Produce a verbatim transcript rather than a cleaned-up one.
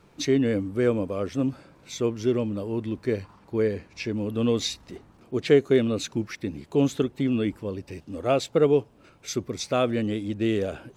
Ocjenjujem veoma važnom s obzirom na odluke koje ćemo donositi. Očekujem na Skupštini konstruktivno i kvalitetno raspravo, suprotstavljanje ideja